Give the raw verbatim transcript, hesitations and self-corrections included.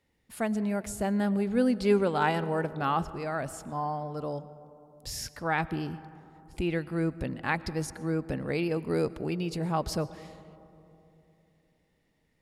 Friends in New York, send them. We really do rely on word of mouth. We are a small, little, scrappy theater group and activist group and radio group. We need your help. So